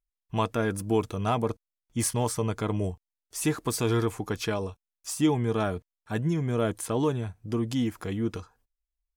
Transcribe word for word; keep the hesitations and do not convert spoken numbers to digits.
Мотает с борта на борт и с носа на корму. Всех пассажиров укачало. Все умирают. Одни умирают в салоне, другие в каютах.